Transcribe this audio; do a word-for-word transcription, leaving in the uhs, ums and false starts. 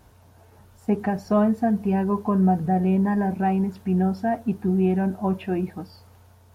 Se casó en Santiago con Magdalena Larraín Espinosa y tuvieron ocho hijos.